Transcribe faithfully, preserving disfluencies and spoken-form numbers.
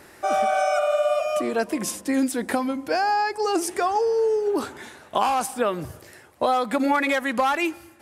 Dude, I think students are coming back. Let's go. Awesome. Well, good morning, everybody.